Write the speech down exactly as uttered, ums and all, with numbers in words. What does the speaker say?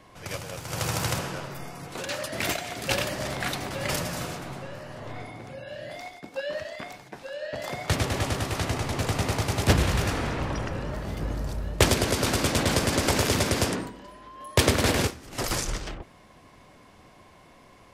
They got me up there.